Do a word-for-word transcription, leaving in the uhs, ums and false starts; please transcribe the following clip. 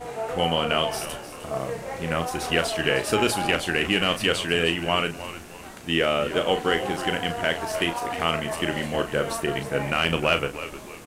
Cuomo announced, uh, he announced this yesterday. So this was yesterday. He announced yesterday that he wanted the uh, the outbreak is going to impact the state's economy. It's going to be more devastating than nine eleven.